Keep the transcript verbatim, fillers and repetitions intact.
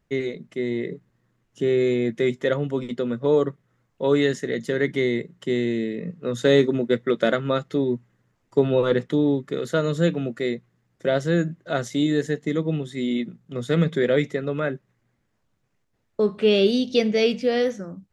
que, que, que te vistieras un poquito mejor. Oye, sería chévere que, que, no sé, como que explotaras más tú, como eres tú, que, o sea, no sé, como que frases así de ese estilo como si, no sé, me estuviera vistiendo mal. Ok, ¿y quién te ha dicho eso?